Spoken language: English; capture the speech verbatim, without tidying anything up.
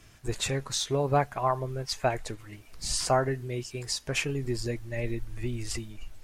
The Czechoslovak armaments factory started making specially designated V Z.